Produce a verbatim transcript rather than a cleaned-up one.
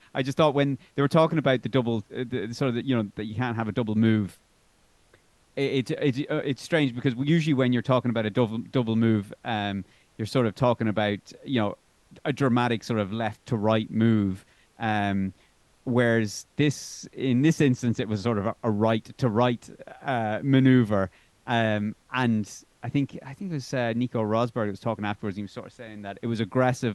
I just thought when they were talking about the double, uh, the, sort of the, you know, that you can't have a double move. It's it, it, uh, it's strange because usually when you're talking about a double double move, um, you're sort of talking about, you know, a dramatic sort of left to right move. Um, whereas this, in this instance, it was sort of a, a right to right uh, maneuver. Um, and I think I think it was uh, Nico Rosberg that was talking afterwards. He was sort of saying that it was aggressive